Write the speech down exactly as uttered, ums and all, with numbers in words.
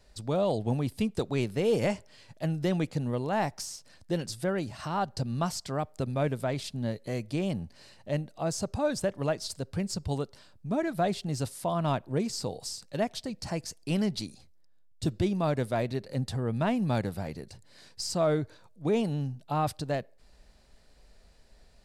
as well. When we think that we're there and then we can relax, then it's very hard to muster up the motivation a- again. And I suppose that relates to the principle that motivation is a finite resource. It actually takes energy to be motivated and to remain motivated. So when after that